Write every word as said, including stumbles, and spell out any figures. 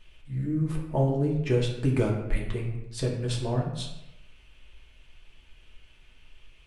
"You've only just begun painting," said Miss Lawrence.